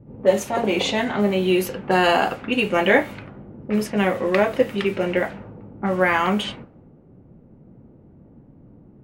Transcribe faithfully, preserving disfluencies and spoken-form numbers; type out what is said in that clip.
this foundation, I'm going to use the Beauty Blender. I'm just going to rub the Beauty Blender around